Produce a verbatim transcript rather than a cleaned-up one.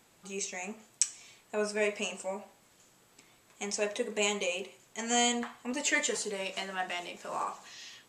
G-string. That was very painful. And so I took a Band-Aid. And then I went to church yesterday and then my Band-Aid fell off.